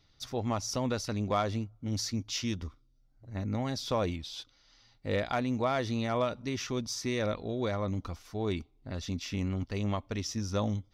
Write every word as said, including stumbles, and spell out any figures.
transformação dessa linguagem num sentido, né? Não é só isso. É, a linguagem, ela deixou de ser, ou ela nunca foi, a gente não tem uma precisão